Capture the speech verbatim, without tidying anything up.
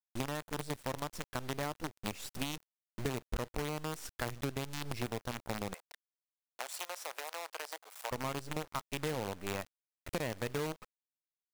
Jiné kurzy formace kandidátů v kněžství byly propojeny s každodenním životem komunit. Musíme se vyhnout riziku formalismu a ideologie, které vedou k